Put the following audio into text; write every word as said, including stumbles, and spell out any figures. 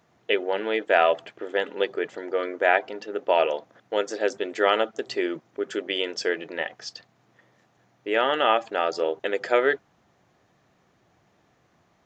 a one-way valve to prevent liquid from going back into the bottle once it has been drawn up the tube, which would be inserted next. The on-off nozzle and the cover